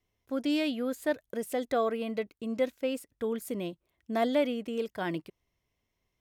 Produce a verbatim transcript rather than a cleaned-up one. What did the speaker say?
പുതിയ user result oriented interface ടൂൾസിനെ നല്ല രീതിയിൽ കാണിക്കും.